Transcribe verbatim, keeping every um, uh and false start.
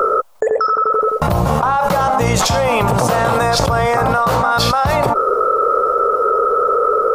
I've got these dreams and they're playing on my mind.